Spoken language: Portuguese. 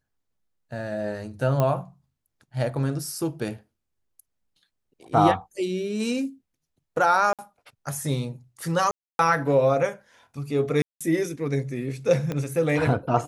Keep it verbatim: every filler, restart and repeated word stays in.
É, então, ó, recomendo super. E Tá. aí, pra, assim, finalizar agora, porque eu preciso ir pro dentista. Não sei se você lembra. Tá